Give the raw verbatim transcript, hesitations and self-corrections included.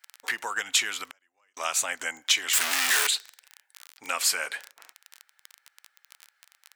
People are going to cheers to Betty White last night, then cheers for New Year's. Enough said.